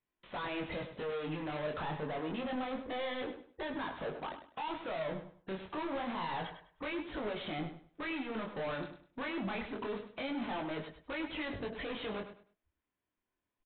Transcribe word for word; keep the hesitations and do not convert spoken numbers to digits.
science, history, you know, the classes that we need in life, they're, they're not so fun. Also, the school will have free tuition, free uniforms, free bicycles and helmets, free transportation with